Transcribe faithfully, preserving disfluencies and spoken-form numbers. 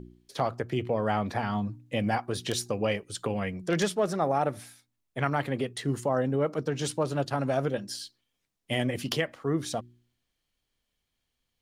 talk to people around town, and that was just the way it was going. There just wasn't a lot of, and I'm not going to get too far into it, but there just wasn't a ton of evidence. And if you can't prove something,